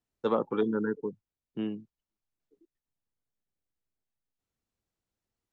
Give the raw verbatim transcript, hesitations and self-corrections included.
بقى كلنا ناكل. إمم.